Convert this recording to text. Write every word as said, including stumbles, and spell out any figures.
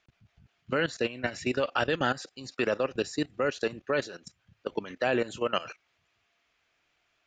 Bernstein ha sido además inspirador de Sid Bernstein Presents, documental en su honor.